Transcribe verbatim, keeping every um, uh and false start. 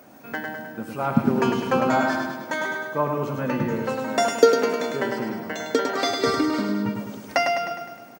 The flat goes for the last, God knows how many years. Good to see you.